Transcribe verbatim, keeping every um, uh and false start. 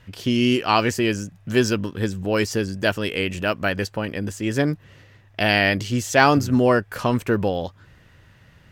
He obviously is visible. His voice has definitely aged up by this point in the season, and he sounds more comfortable